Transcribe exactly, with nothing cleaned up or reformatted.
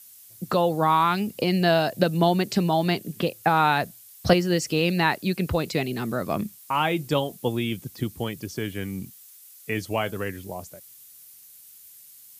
go wrong in the, the moment to moment uh, plays of this game that you can point to any number of them. I don't believe the two point decision is why the Raiders lost that.